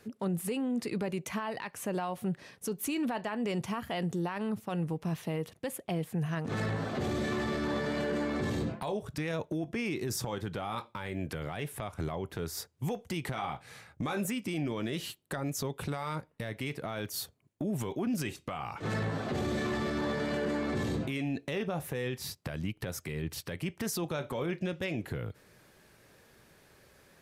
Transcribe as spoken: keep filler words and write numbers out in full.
und singend über die Talachse laufen. So ziehen wir dann den Tag entlang von Wupperfeld bis Elfenhang. Auch der O B ist heute da, ein dreifach lautes Wuppdika. Man sieht ihn nur nicht ganz so klar, er geht als Uwe unsichtbar. In Elberfeld, da liegt das Geld, da gibt es sogar goldene Bänke.